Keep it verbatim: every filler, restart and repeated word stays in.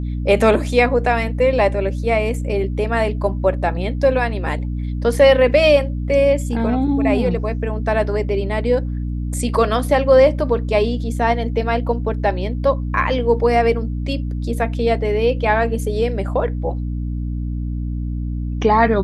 Etología, justamente, la etología es el tema del comportamiento de los animales. Entonces, de repente, si conoces por ahí, o le puedes preguntar a tu veterinario si conoce algo de esto, porque ahí quizás en el tema del comportamiento algo puede haber, un tip quizás que ella te dé que haga que se lleven mejor, po. Claro.